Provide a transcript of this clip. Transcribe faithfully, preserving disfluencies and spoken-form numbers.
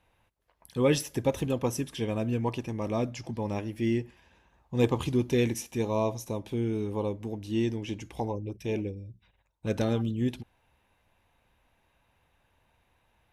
Ouais, c'était pas très bien passé parce que j'avais un ami à moi qui était malade. Du coup, bah, on est arrivé, on n'avait pas pris d'hôtel, et cetera. Enfin, c'était un peu, euh, voilà, bourbier, donc j'ai dû prendre un hôtel euh, à la dernière minute.